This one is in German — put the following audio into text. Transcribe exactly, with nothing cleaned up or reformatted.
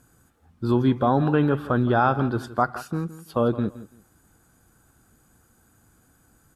So wie Baumringe von Jahren des Wachsens zeugen